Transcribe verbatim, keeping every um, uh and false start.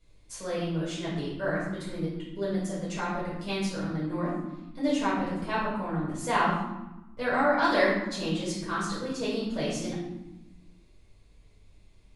oscillating motion of the Earth between the limits of the Tropic of Cancer on the north and the Tropic of Capricorn on the south, there are other changes constantly taking place in